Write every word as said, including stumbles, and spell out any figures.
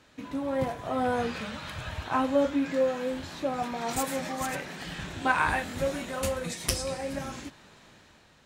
Doing um, I will be doing some uh, hoverboard, but I really don't want to show right now.